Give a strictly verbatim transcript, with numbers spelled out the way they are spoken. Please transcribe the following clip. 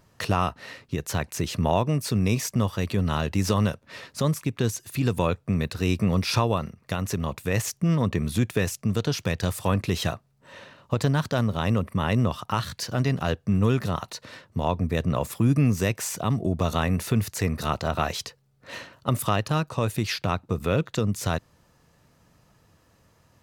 Klar, hier zeigt sich morgen zunächst noch regional die Sonne. Sonst gibt es viele Wolken mit Regen und Schauern. Ganz im Nordwesten und im Südwesten wird es später freundlicher. Heute Nacht an Rhein und Main noch acht, an den Alpen null Grad. Morgen werden auf Rügen sechs, am Oberrhein fünfzehn Grad erreicht. Am Freitag häufig stark bewölkt und Zeit